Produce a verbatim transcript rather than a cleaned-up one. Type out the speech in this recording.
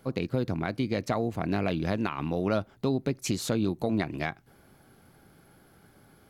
個地區同埋一啲嘅州份啦，例如喺南澳啦，都迫切需要工人嘅。